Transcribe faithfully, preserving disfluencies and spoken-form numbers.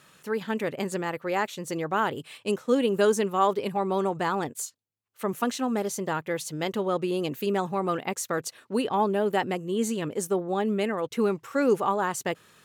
three hundred enzymatic reactions in your body, including those involved in hormonal balance. From functional medicine doctors to mental well-being and female hormone experts, we all know that magnesium is the one mineral to improve all aspects.